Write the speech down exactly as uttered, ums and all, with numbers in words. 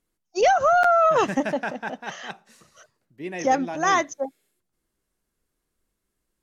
Iuhu! Bine ai venit la noi!